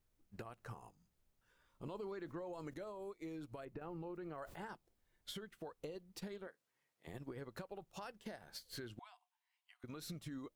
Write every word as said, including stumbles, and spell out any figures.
dot com. Another way to grow on the go is by downloading our app. Search for Ed Taylor. And we have a couple of podcasts as well. You can listen to